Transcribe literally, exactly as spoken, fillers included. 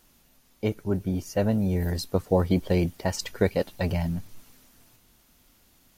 It would be seven years before he played Test cricket again.